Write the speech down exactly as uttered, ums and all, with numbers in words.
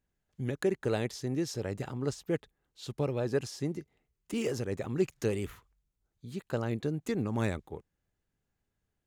مےٚ کٔرۍ کلاینٹ سٕنٛدس ردعملس پیٹھ سپروایزر سٕنٛد تیز ردعملٕکۍ تعریف، یہ کلاینٹن تہ نمایاں کوٚر۔